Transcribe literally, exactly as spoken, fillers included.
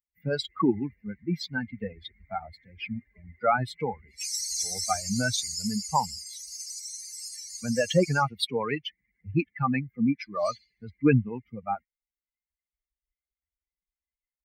first cooled for at least ninety days at the power station in dry storage, or by immersing them in ponds. When they're taken out of storage, the heat coming from each rod has dwindled to about